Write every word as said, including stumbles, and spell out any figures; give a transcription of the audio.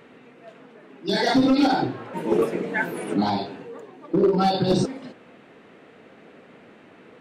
Ya keturunan. Right. Who my best